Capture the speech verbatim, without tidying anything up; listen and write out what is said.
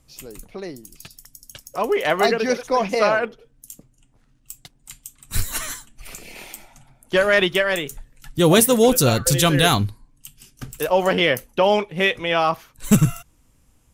Sleep, please. Are we ever I gonna just get got inside? Get ready, get ready. Yo, where's the water to jump down? Over here. Don't hit me off.